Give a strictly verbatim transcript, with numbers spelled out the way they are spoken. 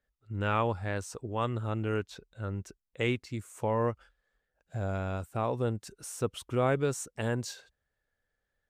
now has one hundred eighty-four thousand uh, subscribers, and